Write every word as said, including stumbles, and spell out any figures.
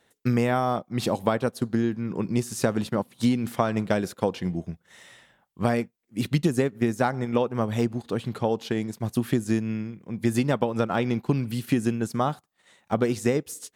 mehr mich auch weiterzubilden und nächstes Jahr will ich mir auf jeden Fall ein geiles Coaching buchen. Weil ich biete selbst, wir sagen den Leuten immer, hey, bucht euch ein Coaching, es macht so viel Sinn und wir sehen ja bei unseren eigenen Kunden, wie viel Sinn es macht, aber ich selbst